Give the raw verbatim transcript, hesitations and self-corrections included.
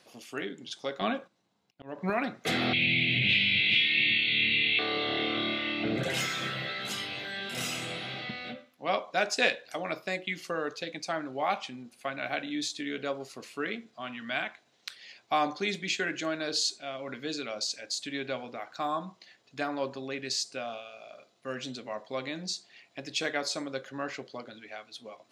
for free. We can just click on it and we're up and running. Well, that's it. I want to thank you for taking time to watch and find out how to use Studio Devil for free on your Mac. Um, please be sure to join us uh, or to visit us at studio devil dot com to download the latest uh, versions of our plugins and to check out some of the commercial plugins we have as well.